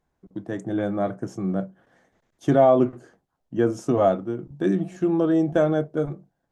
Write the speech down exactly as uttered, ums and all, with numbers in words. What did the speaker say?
bu teknelerin arkasında. Kiralık yazısı vardı. Dedim ki şunları internetten